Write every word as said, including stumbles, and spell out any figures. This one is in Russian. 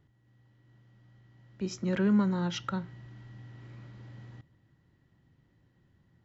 песняры монашка